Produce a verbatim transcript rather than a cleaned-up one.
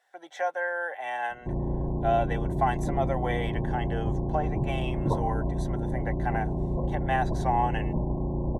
with each other, and uh, they would find some other way to kind of play the games or do some other thing that kind of kept masks on. And